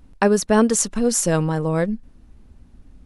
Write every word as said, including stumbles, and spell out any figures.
I was bound to suppose so, my lord.